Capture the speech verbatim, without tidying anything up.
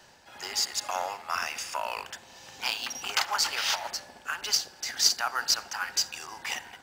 This is all my fault. Hey, it wasn't your fault. I'm just too stubborn sometimes. You can